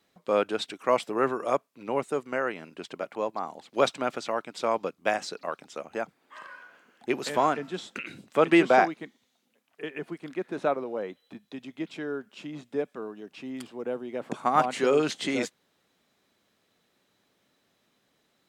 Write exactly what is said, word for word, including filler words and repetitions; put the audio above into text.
Uh, just across the river up north of Marion, just about twelve miles. West Memphis, Arkansas, but Bassett, Arkansas. Yeah. It was and, fun. And just fun and being just back. So we can, if we can get this out of the way, did, did you get your cheese dip or your cheese, whatever you got from Poncho's? Poncho's cheese.